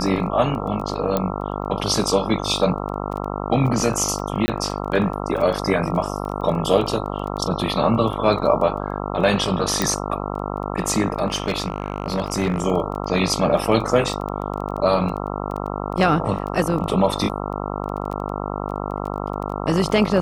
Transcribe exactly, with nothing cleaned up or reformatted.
eben an und ähm, ob das jetzt auch wirklich dann umgesetzt wird, wenn die AfD an die Macht kommen sollte, ist natürlich eine andere Frage, aber allein schon, dass sie es gezielt ansprechen, das macht sie eben so, sag ich jetzt mal, erfolgreich. Ähm, ja, und, also und um auf die Also ich denke,